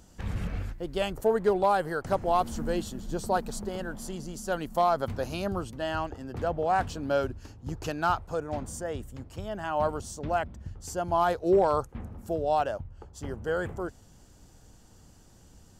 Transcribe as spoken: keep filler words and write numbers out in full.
Hey gang, before we go live here, a couple observations. Just like a standard C Z seventy-five, if the hammer's down in the double action mode, you cannot put it on safe. You can, however, select semi or full auto. So your very first